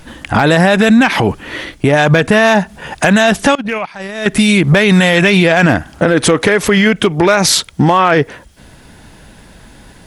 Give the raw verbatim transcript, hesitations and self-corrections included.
على هذا النحو: يا أبتاه أنا أستودع حياتي بين يدي أنا. And it's okay for you to bless my